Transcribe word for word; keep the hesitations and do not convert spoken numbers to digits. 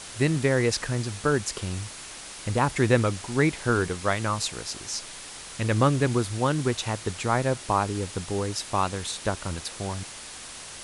Then various kinds of birds came, and after them a great herd of rhinoceroses. And among them was one which had the dried-up body of the boy's father stuck on its horn.